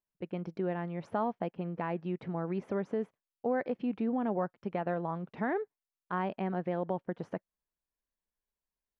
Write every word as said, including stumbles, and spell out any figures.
begin to do it on yourself, I can guide you to more resources. Or if you do want to work together long term, I am available for just a